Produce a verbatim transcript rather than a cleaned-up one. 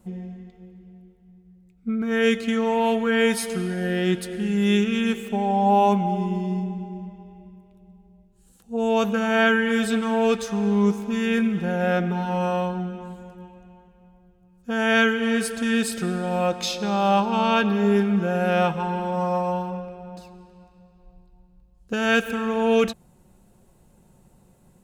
Make your way straight before me, for there is no truth in their mouth. There is destruction in their heart. Their throat